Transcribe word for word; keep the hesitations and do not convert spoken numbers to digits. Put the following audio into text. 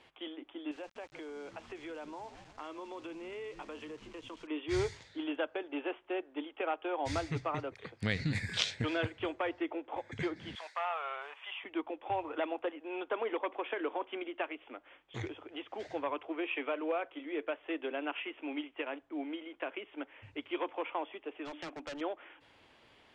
qu'il qu'il les attaque euh, assez violemment. À un moment donné, ah bah, j'ai la citation sous les yeux, il les appelle des esthètes, des littérateurs en mal de paradoxe. Oui. Qui n'ont pas été compre- qui, qui sont pas euh, fichus de comprendre la mentalité. Notamment, il reprochait le antimilitarisme. Ce, ce discours qu'on va retrouver chez Valois, qui lui est passé de l'anarchisme au, militari- au militarisme et qui reprochera ensuite à ses anciens compagnons